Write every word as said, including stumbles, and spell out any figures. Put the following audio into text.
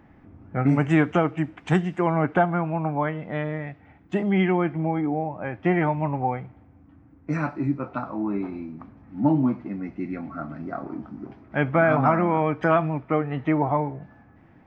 まちだと手実のためものもいえてみろえもいおてれほものもいやてひばたおえももいてめてりもはなやおいよえばはろたらむとにては